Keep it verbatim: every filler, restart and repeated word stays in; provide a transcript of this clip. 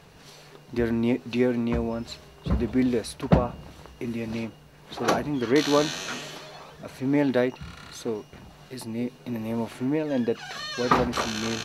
dear near, dear near ones. So they build a stupa in their name. So I think the red one, a female died, so is in the name of female, and that white one is a male.